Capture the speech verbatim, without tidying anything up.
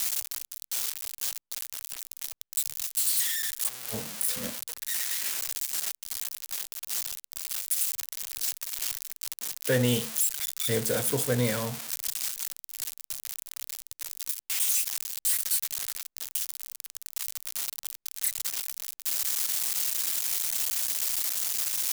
بني هيبدأ أفرخ بني أهو.